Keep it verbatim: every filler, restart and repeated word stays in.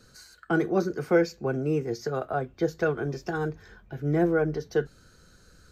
And it wasn't the first one neither, so I just don't understand. I've never understood